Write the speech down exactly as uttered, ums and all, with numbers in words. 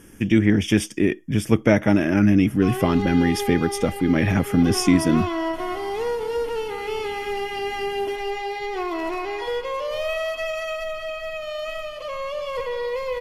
to do here is just it, just look back on on any really fond memories, favorite stuff we might have from this season.